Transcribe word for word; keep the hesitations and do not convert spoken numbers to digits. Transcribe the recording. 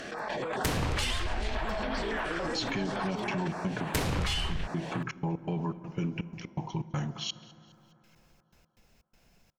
Escape National Bank of complete control over dependent local banks.